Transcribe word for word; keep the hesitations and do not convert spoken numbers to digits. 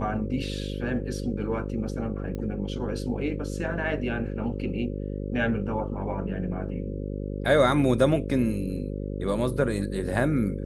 ما عنديش فاهم اسم دلوقتي مثلا هيكون المشروع اسمه ايه، بس يعني عادي، يعني احنا ممكن ايه نعمل دوت مع بعض يعني بعدين. ايوه يا عم، وده ممكن يبقى مصدر الالهام